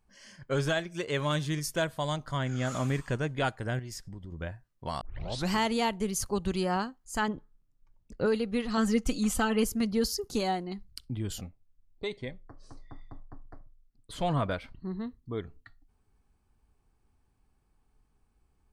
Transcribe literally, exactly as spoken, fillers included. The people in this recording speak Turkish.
Özellikle evangelistler falan kaynayan Amerika'da hakikaten risk budur be. Abi her yerde risk odur ya. Sen öyle bir Hazreti İsa resmediyorsun ki yani. Diyorsun. Peki. Son haber. Hı hı. Buyurun.